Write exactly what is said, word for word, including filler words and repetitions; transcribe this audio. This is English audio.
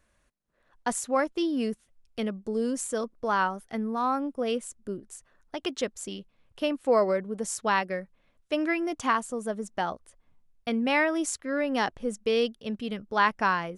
A swarthy youth in a blue silk blouse and long lace boots, like a gypsy, came forward with a swagger, fingering the tassels of his belt, and merrily screwing up his big, impudent black eyes